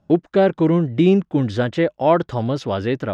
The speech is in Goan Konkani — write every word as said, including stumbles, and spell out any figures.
उपकार करून डीन कूंट्झाचें ऑड थॉमस वाजयत राव